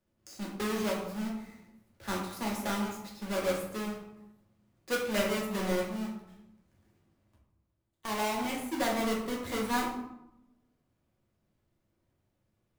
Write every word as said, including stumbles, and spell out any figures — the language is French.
qui aujourd'hui prend tout son sens et qui va rester tout le reste de ma vie. Alors, merci d'avoir été présent.